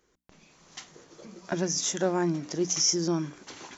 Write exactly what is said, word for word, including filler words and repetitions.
разочарование третий сезон